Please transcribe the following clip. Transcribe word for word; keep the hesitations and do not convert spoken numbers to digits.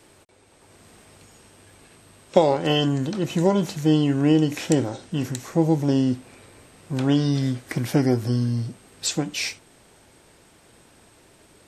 Oh, and if you wanted to be really clever, you could probably reconfigure the switch